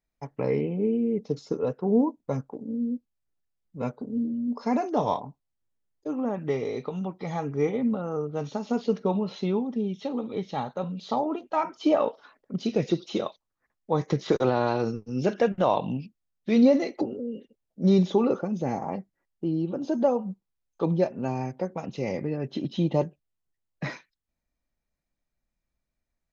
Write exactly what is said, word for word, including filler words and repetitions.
Nhạc đấy thực sự là thu hút và cũng và cũng khá đắt đỏ. Tức là để có một cái hàng ghế mà gần sát sát sân khấu một xíu thì chắc là phải trả tầm sáu đến tám triệu, thậm chí cả chục triệu. Ôi, thực sự là rất đắt đỏ. Tuy nhiên ấy cũng nhìn số lượng khán giả ấy, thì vẫn rất đông. Công nhận là các bạn trẻ bây giờ chịu chi thật.